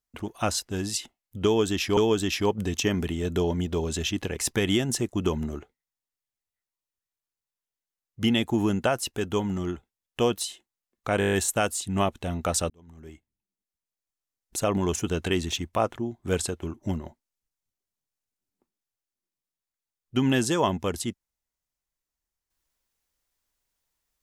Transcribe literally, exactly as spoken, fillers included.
astăzi, douăzeci și opt decembrie două mii douăzeci și trei. Experiențe cu Domnul. Binecuvântați pe Domnul toți care stați noaptea în casa Domnului. Psalmul o sută treizeci și patru, versetul unu. Dumnezeu a împărțit